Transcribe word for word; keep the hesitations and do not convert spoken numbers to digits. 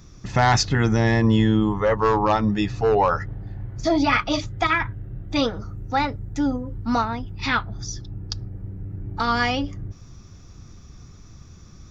faster than you've ever run before. So yeah, if that thing went through my house, I